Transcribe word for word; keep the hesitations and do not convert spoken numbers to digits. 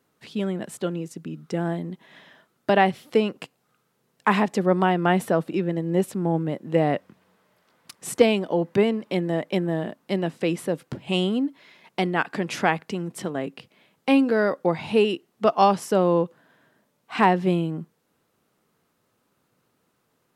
healing that still needs to be done. But I think I have to remind myself, even in this moment, that staying open in the in the in the face of pain and not contracting to like anger or hate, but also having